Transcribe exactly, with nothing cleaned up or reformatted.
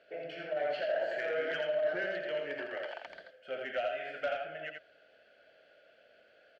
into my chest. So you don't, clearly don't need the brush. So if you got to use the bathroom in your